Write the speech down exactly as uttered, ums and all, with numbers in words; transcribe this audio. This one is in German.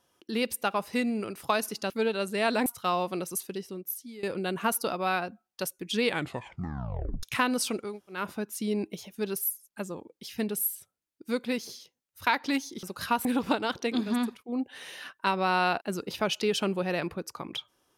lebst darauf hin und freust dich, da würde da sehr lang drauf und das ist für dich so ein Ziel und dann hast du aber das Budget einfach. Ich kann es schon irgendwo nachvollziehen. Ich würde es, also ich finde es wirklich fraglich, ich so krass darüber nachdenken, mhm. das zu tun. Aber also ich verstehe schon, woher der Impuls kommt.